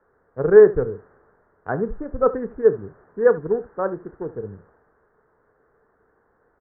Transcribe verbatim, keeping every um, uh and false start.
рэперы, они все куда-то исчезли. Все вдруг стали тиктокерами.